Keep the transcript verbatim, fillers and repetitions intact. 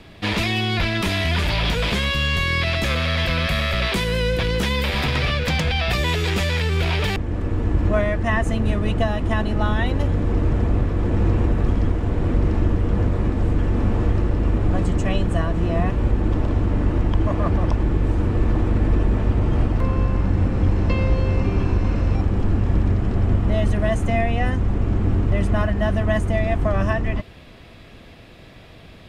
We're passing Eureka County line. Bunch of trains out here. There's a rest area. There's not another rest area for a hundred.